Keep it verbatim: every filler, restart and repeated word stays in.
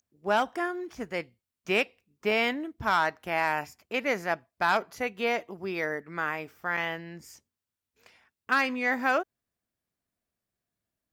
Welcome to the Dick Den Podcast. It is about to get weird, my friends. I'm your host.